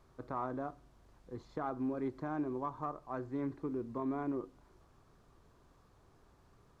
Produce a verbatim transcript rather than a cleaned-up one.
وتعالى الشعب موريتاني مظهر عزيمته للضمان